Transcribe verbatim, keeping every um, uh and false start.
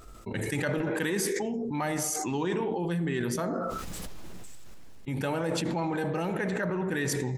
É que tem cabelo crespo, mas loiro ou vermelho, sabe? Então ela é tipo uma mulher branca de cabelo crespo.